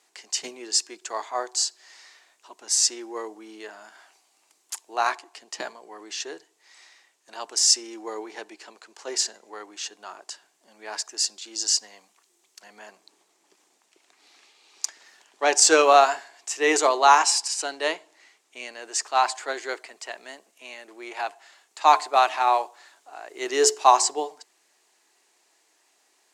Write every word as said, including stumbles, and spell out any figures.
continue to speak to our hearts. Help us see where we uh, lack contentment where we should, and help us see where we have become complacent where we should not. And we ask this in Jesus' name. Amen. Right, so uh, today is our last Sunday in uh, this class, Treasure of Contentment, and we have talked about how uh, it is possible